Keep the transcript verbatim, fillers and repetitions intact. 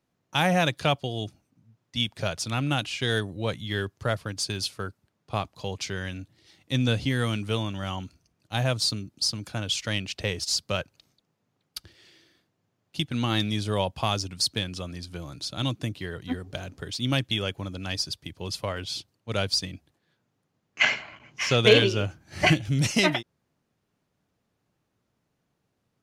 I had a couple deep cuts, and I'm not sure what your preference is for pop culture and in the hero and villain realm. I have some, some kind of strange tastes, but keep in mind, these are all positive spins on these villains. I don't think you're, you're a bad person. You might be like one of the nicest people as far as what I've seen. So there's maybe. a, maybe.